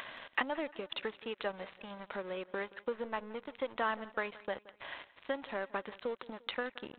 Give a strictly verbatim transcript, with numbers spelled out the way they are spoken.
Another gift received on the scene of her labors was a magnificent diamond bracelet sent her by the Sultan of Turkey,